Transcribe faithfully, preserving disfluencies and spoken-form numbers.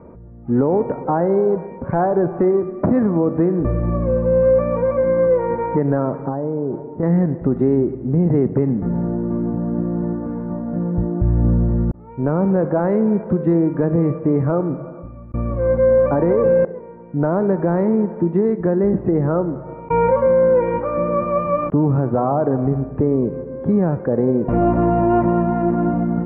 लौट आए खैर से फिर वो दिन कि ना आए चैन तुझे मेरे बिन। ना लगाएं तुझे गले से हम, अरे ना लगाएं तुझे गले से हम, तू हजार मिन्नतें किया करे।